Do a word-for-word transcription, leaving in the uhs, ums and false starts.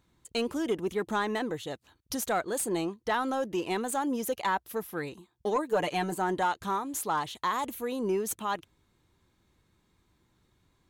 Included with your Prime membership. To start listening, download the Amazon Music app for free or go to amazon.com slash ad-free news podcast.